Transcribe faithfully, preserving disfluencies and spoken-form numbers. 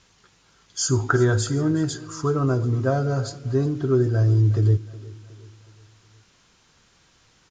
Sus creaciones fueron admiradas dentro de la intelectualidad del país.